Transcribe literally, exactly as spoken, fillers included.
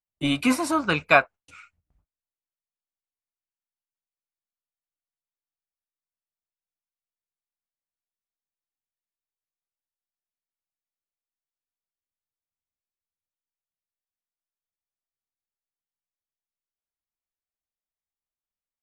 ¿Y qué es eso del C A T?